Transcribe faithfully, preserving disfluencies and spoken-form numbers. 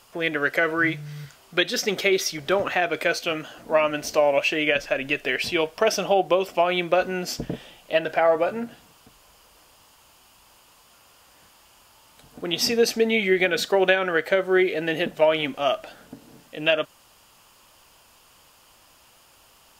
Lenda Recovery. But just in case you don't have a custom ROM installed, I'll show you guys how to get there. So you'll press and hold both volume buttons and the power button. When you see this menu, you're going to scroll down to Recovery and then hit volume up. And that'll